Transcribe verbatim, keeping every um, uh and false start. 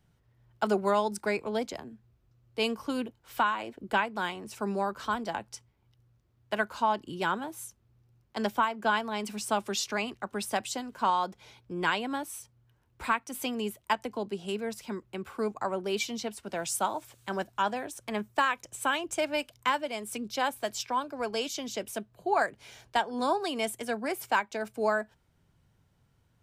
of the world's great religion. They include five guidelines for moral conduct that are called yamas, and the five guidelines for self-restraint or perception called niyamas. Practicing these ethical behaviors can improve our relationships with ourselves and with others. And in fact, scientific evidence suggests that stronger relationships support that loneliness is a risk factor for